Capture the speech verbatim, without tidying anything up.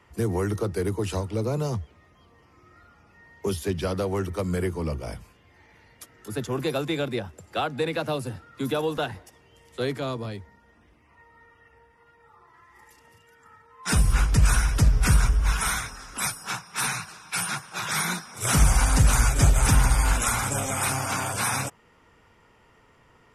ने वर्ल्ड का तेरे को शौक लगा ना, उससे ज्यादा वर्ल्ड कप मेरे को लगा है। उसे छोड़ के गलती कर दिया, काट देने का था उसे। क्यों, क्या बोलता है? सही कहा भाई।